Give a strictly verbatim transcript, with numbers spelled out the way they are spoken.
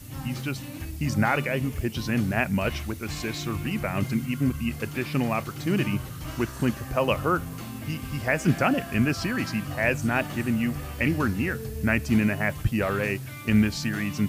He's just, he's not a guy who pitches in that much with assists or rebounds, and even with the additional opportunity with Clint Capella hurt, he, he hasn't done it in this series. He has not given you anywhere near nineteen and a half P R A in this series, and